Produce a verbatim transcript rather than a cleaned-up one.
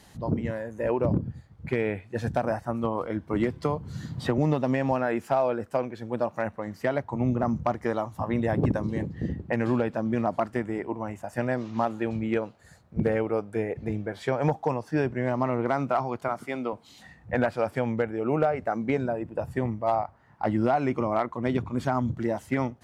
dos millones de euros que ya se está redactando el proyecto. Segundo, también hemos analizado el estado en que se encuentran los planes provinciales, con un gran parque de lanzafamilias aquí también en Orula y también una parte de urbanizaciones, más de un millón de euros de, de inversión. Hemos conocido de primera mano el gran trabajo que están haciendo en la Asociación Verde Orula y también la Diputación va a ayudarle y colaborar con ellos con esa ampliación